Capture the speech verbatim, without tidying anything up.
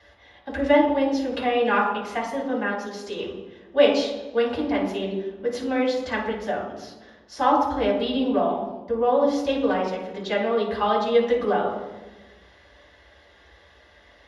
and prevent winds from carrying off excessive amounts of steam, which, when condensing, would submerge the temperate zones. Salts play a leading role, the role of stabilizer for the general ecology of the globe.